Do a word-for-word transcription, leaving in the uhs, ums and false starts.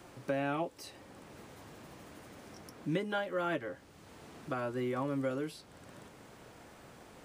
about Midnight Rider by the Allman Brothers.